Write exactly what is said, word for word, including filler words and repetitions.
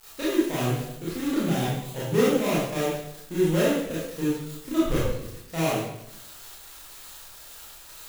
thirty-five is the amount of real hard whose rate extends to the person's side.